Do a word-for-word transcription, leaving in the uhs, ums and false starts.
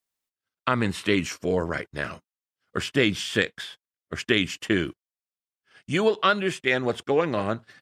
I'm in stage four right now, or stage six, or stage two. You will understand what's going on